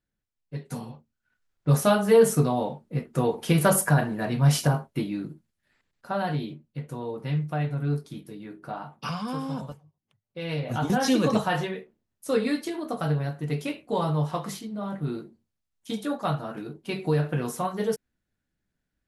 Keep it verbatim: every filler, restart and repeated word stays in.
えっと、ロサンゼルスの、えっと、警察官になりましたっていう、かなり、えっと、年配のルーキーというか、ちょっとそあの、えあ、ー新しい YouTube ことで。始め、そう、YouTube とかでもやってて、結構あの、迫真のある、緊張感のある、結構やっぱりロサンゼルス